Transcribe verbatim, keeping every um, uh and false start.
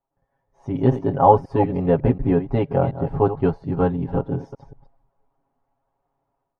Sie ist in Auszügen in der Bibliotheca de Photios überliefert ist.